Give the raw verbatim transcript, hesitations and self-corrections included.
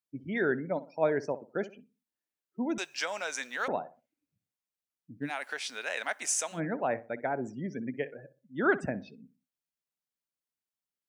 here and you don't call yourself a Christian, who are the Jonahs in your life? If you're not a Christian today, there might be someone in your life that God is using to get your attention.